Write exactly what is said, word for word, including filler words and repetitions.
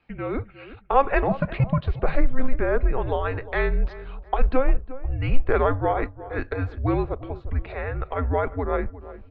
you know? Um, and also people just behave really badly online, and I don't need that. I write as well as I possibly can. I write what I